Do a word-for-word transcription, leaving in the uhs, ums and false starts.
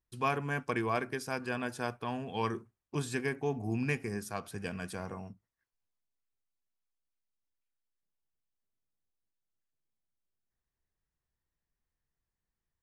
इस बार मैं परिवार के साथ जाना चाहता हूँ और उस जगह को घूमने के हिसाब से जाना चाह रहा हूँ।